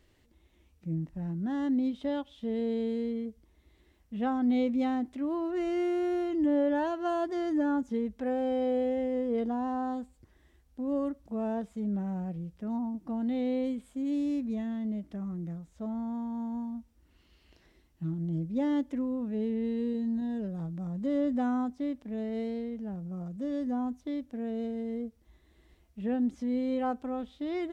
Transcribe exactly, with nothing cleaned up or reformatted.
qu'une femme a m'y chercher. J'en ai bien trouvé une là-bas dedans ses prés, hélas, pourquoi si marie-t-on qu'on est si bien étant garçon? J'en ai bien trouvé une là-bas dedans ses prés, là-bas dedans ses prés. Je me suis rapprochée